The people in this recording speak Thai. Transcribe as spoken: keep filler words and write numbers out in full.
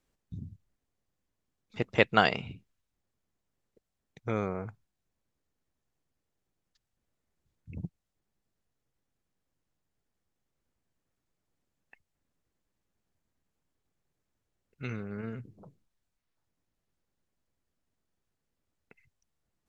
เผ็ดเผ็ดหน่อยเอออืม